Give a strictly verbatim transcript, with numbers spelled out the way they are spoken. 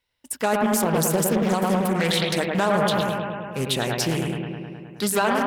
Guidance on Assessing Health Information Technology, H I T, designed